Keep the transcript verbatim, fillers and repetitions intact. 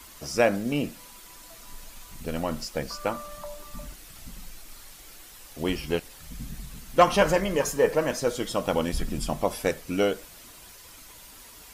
amis. Donnez-moi un petit instant. Oui, je l'ai. Donc, chers amis, merci d'être là. Merci à ceux qui sont abonnés, ceux qui ne sont pas, faites-le.